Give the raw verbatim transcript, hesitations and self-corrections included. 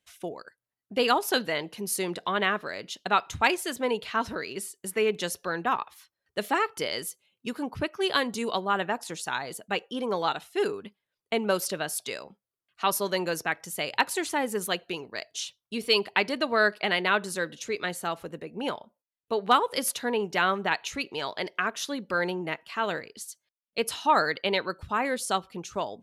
four. They also then consumed, on average, about twice as many calories as they had just burned off. The fact is, you can quickly undo a lot of exercise by eating a lot of food, and most of us do. Housel then goes back to say, exercise is like being rich. You think, I did the work and I now deserve to treat myself with a big meal. But wealth is turning down that treat meal and actually burning net calories. It's hard and it requires self-control,